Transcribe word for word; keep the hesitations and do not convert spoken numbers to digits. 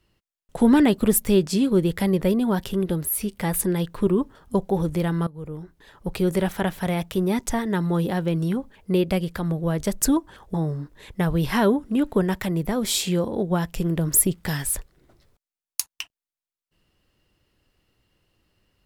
Kuma Naikuru stage guthii kanitha-ini wa Kingdom Seekers Naikuru ukuhuthira maguru ukihuthira barabara ya Kenyatta na Moi Avenue ni ndagika mugwanja tu um, na wi hau ni ukuona kanitha ucio wa Kingdom Seekers.